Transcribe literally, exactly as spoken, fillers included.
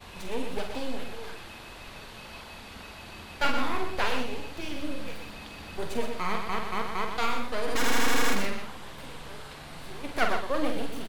جو یقین تمام ٹائم مجھے کام پر توقع نہیں تھی.